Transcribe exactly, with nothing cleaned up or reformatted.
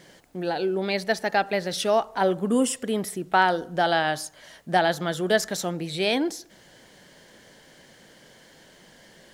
El més destacable és això, el gruix principal de les, de les mesures que són vigents.